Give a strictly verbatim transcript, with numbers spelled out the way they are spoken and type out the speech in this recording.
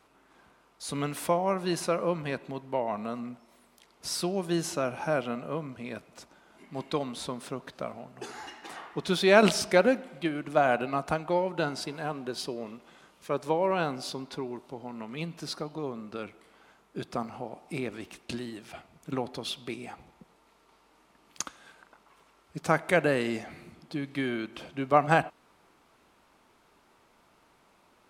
Som en far visar ömhet mot barnen, så visar Herren ömhet mot dem som fruktar honom. Och så älskade Gud världen att han gav den sin enda son för att var och en som tror på honom inte ska gå under utan ha evigt liv. Låt oss be. Vi tackar dig, du Gud, du barmhärtig.